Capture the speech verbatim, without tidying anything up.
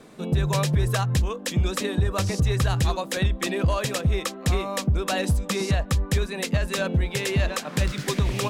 So take one pizza, oh, you know say labor can taste that. I got Felipe in all your head, hey, nobody today, yeah. Kills in the air, they bring it, yeah. I bet you put the one.